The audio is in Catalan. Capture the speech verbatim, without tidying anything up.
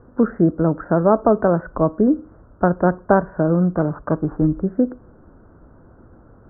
És possible observar pel telescopi per tractar-se d'un telescopi científic